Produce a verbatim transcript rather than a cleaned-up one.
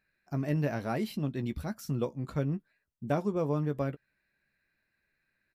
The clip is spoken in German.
am Ende erreichen und in die Praxen locken können, darüber wollen wir beide